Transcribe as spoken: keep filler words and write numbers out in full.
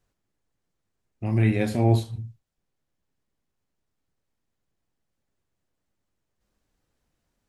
Hombre, ya somos,